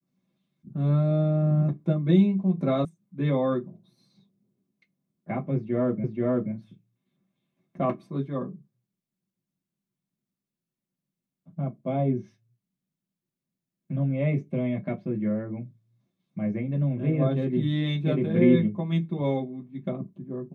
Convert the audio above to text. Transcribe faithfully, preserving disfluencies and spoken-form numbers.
Ah, também encontradas de órgãos. Capas de órgãos, de órgãos. Cápsula de órgãos. Rapaz, não me é estranha a cápsula de órgão, mas ainda não É, eu veio acho aquele, que a gente já aquele até brilho. comentou algo de cápsula de órgãos